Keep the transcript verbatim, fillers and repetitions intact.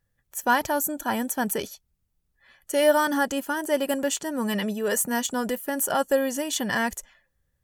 zweitausenddreiundzwanzig. Teheran hat die feindseligen Bestimmungen im U S National Defense Authorization Act